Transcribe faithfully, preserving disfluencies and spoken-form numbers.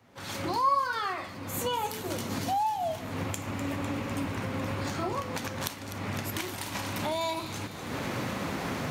More! Seriously. How? Uh,